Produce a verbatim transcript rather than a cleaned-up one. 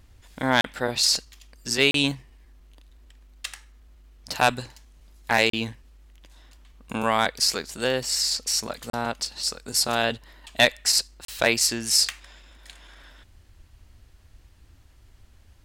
Alright, press Z, tab, A, right, select this, select that, select this side, X, faces,